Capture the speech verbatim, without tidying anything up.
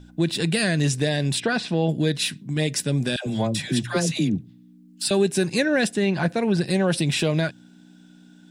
which again is then stressful, which makes them then want to stress eat. So it's an interesting, I thought it was an interesting show. Now,